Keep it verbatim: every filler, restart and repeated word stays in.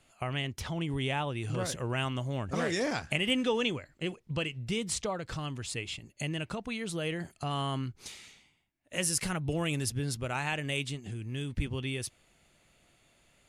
our man Tony Reality hosts right. Around the Horn. Oh, yeah. And it didn't go anywhere, it, but it did start a conversation. And then a couple years later, um, as is kind of boring in this business, but I had an agent who knew people at E S P N.